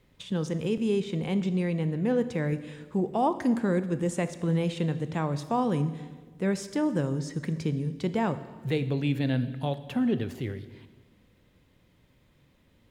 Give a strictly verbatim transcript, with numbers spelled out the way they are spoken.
professionals in aviation, engineering, and the military who all concurred with this explanation of the towers falling, there are still those who continue to doubt. They believe in an alternative theory,